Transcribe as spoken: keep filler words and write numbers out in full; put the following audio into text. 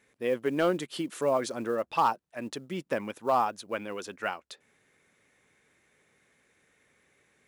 They have been known to keep frogs under a pot and to beat them with rods when there was a drought.